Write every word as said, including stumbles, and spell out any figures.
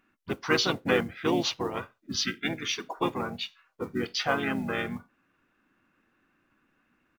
The present name Hillsborough is the English equivalent of the Italian name